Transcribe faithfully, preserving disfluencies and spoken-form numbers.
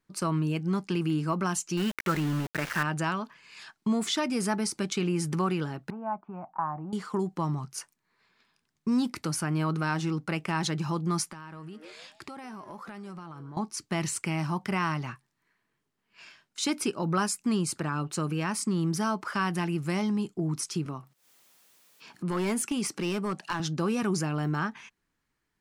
jednotlivých oblastí, ktorými prechádzal, mu všade zabezpečili zdvorilé prijatie a rýchlu pomoc. Nikto sa neodvážil prekážať hodnostárovi, ktorého ochraňovala moc perského kráľa. Všetci oblastní správcovia s ním zaobchádzali veľmi úctivo. Vojenský sprievod až do Jeruzalema